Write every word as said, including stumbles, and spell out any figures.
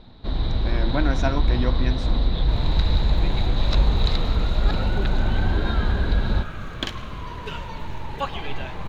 Eh, bueno, es algo que yo pienso. Fuck you, A J.